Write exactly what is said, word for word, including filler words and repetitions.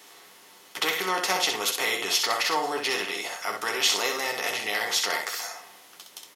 Particular attention was paid to structural rigidity, a British Leyland engineering strength.